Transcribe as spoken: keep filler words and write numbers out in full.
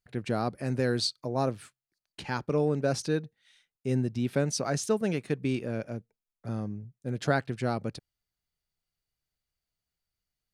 job, and there's a lot of capital invested in the defense. So I still think it could be a, a um, an attractive job, but